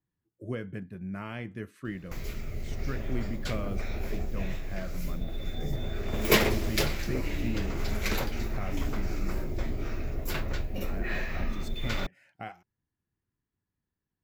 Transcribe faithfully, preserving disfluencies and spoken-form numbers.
who have been denied their freedom strictly because they don't have money for bail. It's a big deal in Chicago. I, I, I just can't. I,